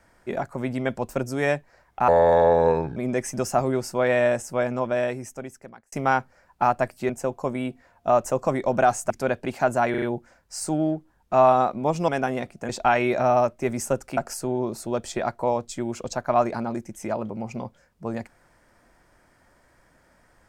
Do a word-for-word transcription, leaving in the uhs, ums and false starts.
ako vidíme, potvrdzuje a indexy dosahujú svoje, svoje nové historické maxima a taktiež celkový, celkový obraz, ktoré prichádzajú, sú Uh, možno na nejaký ten aj uh, tie výsledky tak sú, sú lepšie, ako či už očakávali analytici, alebo možno boli nejaké